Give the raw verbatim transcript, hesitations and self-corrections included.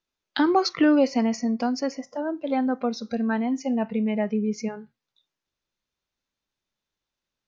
Ambos clubes en ese entonces estaban peleando por su permanencia en la Primera División.